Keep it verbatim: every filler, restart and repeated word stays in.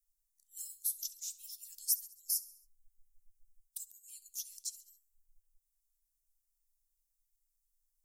Leo usłyszał śmiech i radosne głosy. To były jego przyjaciele.